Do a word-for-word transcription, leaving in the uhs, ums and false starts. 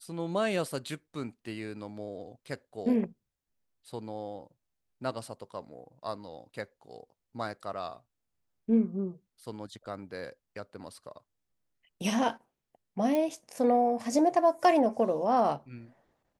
その毎朝じゅっぷんっていうのも結構、うん。その長さとかも、あの、結構前からうんうん。その時間でやってますか？いや、前、その、始めたばっかりの頃は、うん。